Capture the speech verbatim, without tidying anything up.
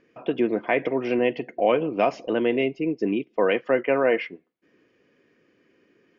adapted using hydrogenated oil, thus eliminating the need for refrigeration.